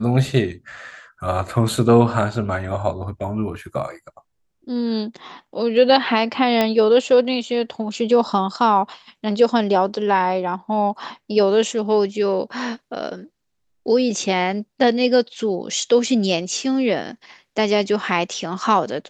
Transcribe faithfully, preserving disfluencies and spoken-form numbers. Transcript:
东西，啊，同事都还是蛮友好的，会帮助我去搞一搞。嗯，我觉得还看人，有的时候那些同事就很好，人就很聊得来，然后有的时候就，呃，我以前的那个组是都是年轻人，大家就还挺好的，